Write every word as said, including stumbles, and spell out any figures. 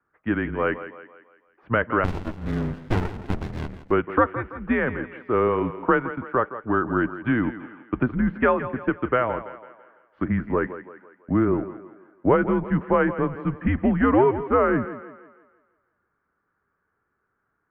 getting like smacked around. But Truck did some damage, so credit to Truck where, where it's due. But this new skeleton can tip the balance. So he's like, well, why don't you fight on some people your own size?